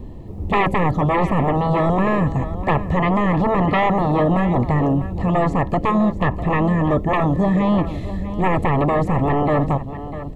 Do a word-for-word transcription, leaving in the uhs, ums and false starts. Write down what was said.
รายจ่ายของบริษัทมันมีเยอะมากอะกับพนักงานที่มันก็มีเยอะมากเหมือนกันทางบริษัทก็ต้องตัดพนักงานลดลงเพื่อให้รายจ่ายในบริษัทมันเดินต่อ